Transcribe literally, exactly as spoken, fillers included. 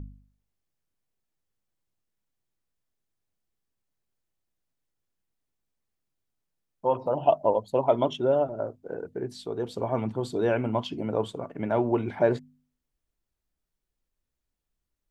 هو بصراحة هو بصراحة الماتش ده، آه، فرقة السعودية بصراحة، المنتخب السعودية عمل ماتش جامد أوي بصراحة من أول الحارس.